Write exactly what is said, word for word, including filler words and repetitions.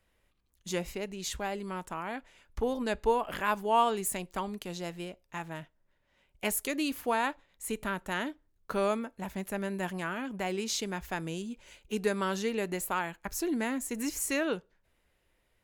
Je fais des choix alimentaires pour ne pas ravoir les symptômes que j'avais avant. Est-ce que des fois, c'est tentant, comme la fin de semaine dernière, d'aller chez ma famille et de manger le dessert? Absolument, c'est difficile.